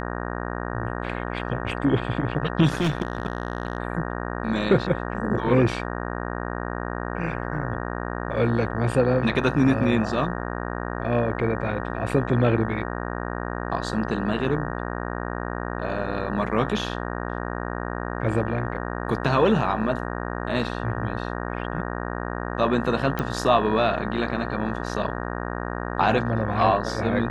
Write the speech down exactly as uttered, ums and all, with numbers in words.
ماشي، دورك. ماشي. اقول لك مثلا. احنا كده اتنين اتنين اه. صح؟ آه، كده تعادل. عاصمة المغرب ايه؟ عاصمة المغرب آه مراكش. كازابلانكا. كنت هقولها عامة. ماشي ماشي. طب انت دخلت في الصعب بقى، اجيلك انا كمان في الصعب. يا عارف عم انا معاك في اي عاصمة حاجة.